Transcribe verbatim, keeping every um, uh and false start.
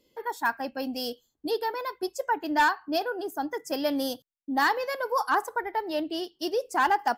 Shock అయిపోయింది. నీకేమైనా పిచ్చి పట్టిందా? నేను నీ సొంత చెల్లెల్ని, నా మీద నువ్వు ఆశపడటం ఏంటి? ఇది చాలా తప్పు.